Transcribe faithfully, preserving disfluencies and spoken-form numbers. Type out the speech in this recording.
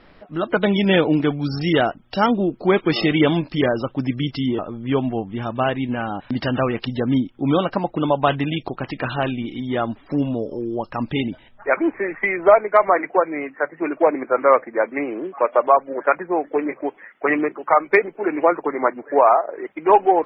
Labda pengine ungeguzia tangu kuwekwe sheria mpya za kudhibiti vyombo vya habari na mitandao ya kijamii, umeona kama kuna mabadiliko katika hali ya mfumo wa kampeni? Ya mimi sidhani kama ilikuwa ni tatizo, ilikuwa ni mitandao ya kijamii, kwa sababu tatizo kwenye kwenye kampeni kule ni kwanza kwenye majukwaa kidogo